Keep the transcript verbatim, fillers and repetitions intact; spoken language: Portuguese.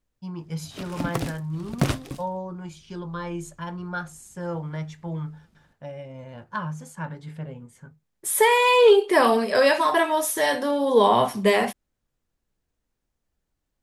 estilo mais anime ou no estilo mais animação, né? Tipo um. é, Ah, você sabe a diferença. Sei, então, eu ia falar pra você do Love, Death